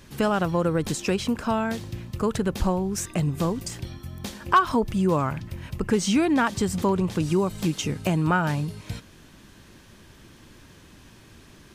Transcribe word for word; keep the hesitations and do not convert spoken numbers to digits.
fill out a voter registration card, go to the polls and vote? I hope you are, because you're not just voting for your future and mine,